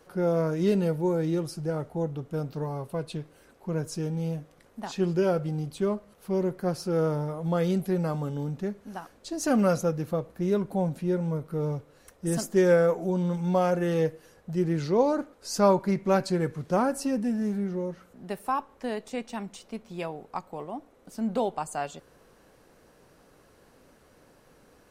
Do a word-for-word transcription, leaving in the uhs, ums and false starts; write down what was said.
că e nevoie el să dea acordul pentru a face curățenie da. și îl dă ab initio, fără ca să mai intre în amănunte. Da. Ce înseamnă asta de fapt? Că el confirmă că este Sunt... un mare dirijor sau că îi place reputația de dirijor? De fapt, ceea ce am citit eu acolo, sunt două pasaje.